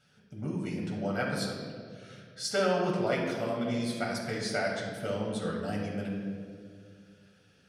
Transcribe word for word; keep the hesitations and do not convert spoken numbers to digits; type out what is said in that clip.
the movie into one episode. Still, with light comedies, fast-paced action films, or a ninety minute